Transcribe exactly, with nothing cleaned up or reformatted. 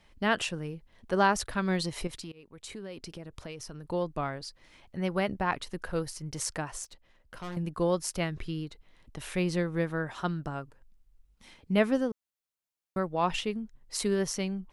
Naturally, the last comers of fifty-eight were too late to get a place on the gold bars, and they went back to the coast in disgust, calling the gold stampede the Fraser River humbug. Nevertheless, they were washing, sluicing,